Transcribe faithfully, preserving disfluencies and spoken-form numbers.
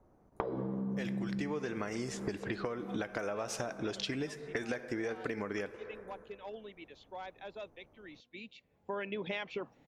El cultivo del maíz, el frijol, la calabaza, los chiles es la actividad primordial.